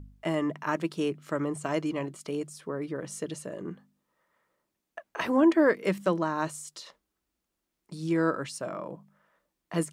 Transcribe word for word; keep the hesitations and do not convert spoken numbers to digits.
and advocate from inside the United States where you're a citizen. I wonder if the last year or so has